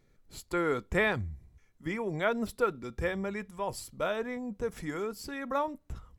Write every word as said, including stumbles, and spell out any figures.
Støte. Vi ungen stødde til med litt vassbæring til fjøset iblant.